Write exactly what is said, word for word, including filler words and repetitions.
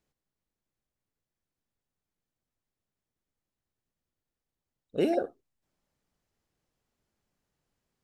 هي